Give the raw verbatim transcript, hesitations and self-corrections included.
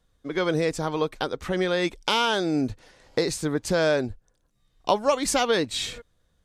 McGovern here to have a look at the Premier League, and it's the return of Robbie Savage.